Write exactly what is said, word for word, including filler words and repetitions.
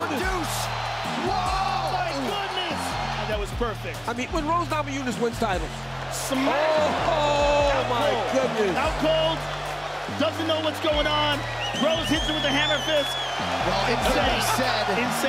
Deuce! Whoa! Oh my goodness! And that was perfect. I mean, when Rose Namajunas wins titles. Smack! Oh, oh my cold. goodness! Out cold. Doesn't know what's going on. Rose hits it with a hammer fist. Well, insane. Insane. Insane.